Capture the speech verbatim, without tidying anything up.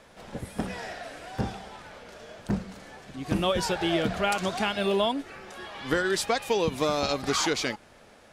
You can notice that the uh, crowd not counting along. Very respectful of, uh, of the shushing.